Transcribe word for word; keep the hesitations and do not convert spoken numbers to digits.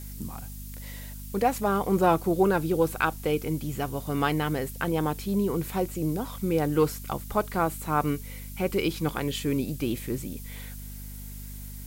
Mal. Und das war unser Coronavirus-Update in dieser Woche. Mein Name ist Anja Martini und falls Sie noch mehr Lust auf Podcasts haben, hätte ich noch eine schöne Idee für Sie.